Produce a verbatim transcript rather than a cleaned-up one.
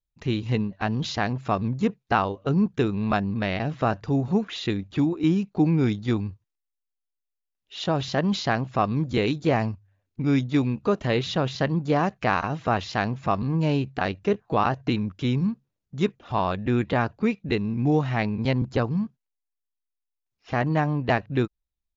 thì hình ảnh sản phẩm giúp tạo ấn tượng mạnh mẽ và thu hút sự chú ý của người dùng. So sánh sản phẩm dễ dàng, người dùng có thể so sánh giá cả và sản phẩm ngay tại kết quả tìm kiếm, giúp họ đưa ra quyết định mua hàng nhanh chóng. Khả năng đạt được